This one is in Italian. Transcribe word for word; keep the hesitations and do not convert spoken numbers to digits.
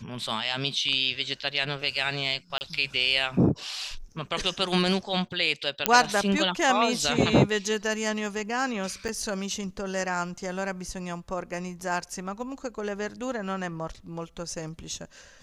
non so, hai amici vegetariano-vegani, hai qualche idea? Ma proprio per un menù completo e per la Guarda, più singola che cosa? amici vegetariani o vegani, ho spesso amici intolleranti, allora bisogna un po' organizzarsi, ma comunque con le verdure non è mor- molto semplice.